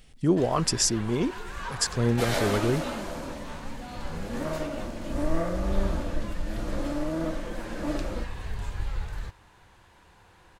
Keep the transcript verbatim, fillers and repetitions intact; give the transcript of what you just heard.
"You want to see me?" exclaimed Uncle Wiggily.